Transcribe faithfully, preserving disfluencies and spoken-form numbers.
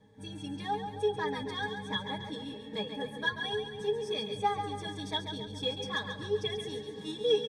进行中，金发男装、乔丹体育、美特斯邦威精选夏季秋季商品全场一折起，一律